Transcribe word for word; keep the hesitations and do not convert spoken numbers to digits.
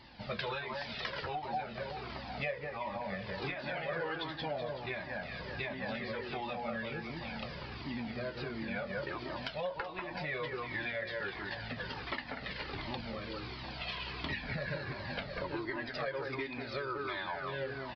But the legs always have that. Yeah, yeah, oh, okay. Yeah, that works. It's tall. Yeah, yeah, yeah. The legs will fold up underneath. You can do that too. Yep. Yep. Yep. Well, I'll leave it to you. You're the expert. Oh boy. We'll give him titles he didn't deserve now. Yeah.